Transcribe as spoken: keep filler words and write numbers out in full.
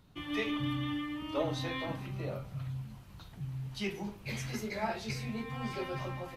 Dans cet amphithéâtre. Qui êtes-vous? Excusez-moi, je suis l'épouse de votre professeur.